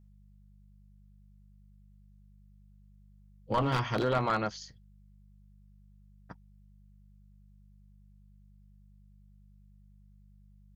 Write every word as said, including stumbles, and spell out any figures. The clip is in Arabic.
وانا هحللها مع نفسي.